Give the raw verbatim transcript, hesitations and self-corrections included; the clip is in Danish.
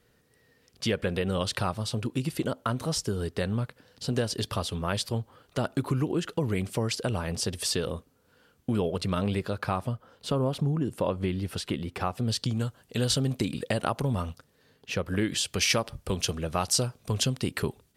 De har blandt andet også kaffer, som du ikke finder andre steder i Danmark, som deres Espresso Maestro, der er økologisk og Rainforest Alliance certificeret. Udover de mange lækre kaffer, så har du også mulighed for at vælge forskellige kaffemaskiner eller som en del af et abonnement. Shop løs på shop punktum lavazza punktum d k.